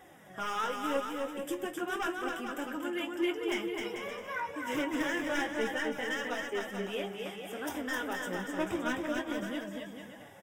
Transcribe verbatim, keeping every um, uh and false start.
Hayır, iki takıma bak bakayım, takımın renkleri ne? Fenerbahçe, sen Fenerbahçe'sin diye sana Fenerbahçe. Bakın arkada yazıyor.